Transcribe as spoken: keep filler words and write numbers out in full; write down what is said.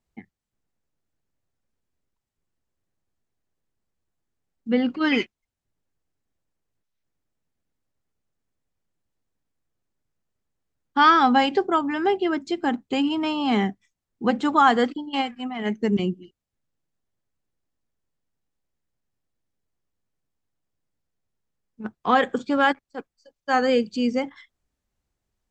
बिल्कुल। हाँ, वही तो प्रॉब्लम है कि बच्चे करते ही नहीं है। बच्चों को आदत ही नहीं है इतनी मेहनत करने की। और उसके बाद सब सबसे ज्यादा एक चीज है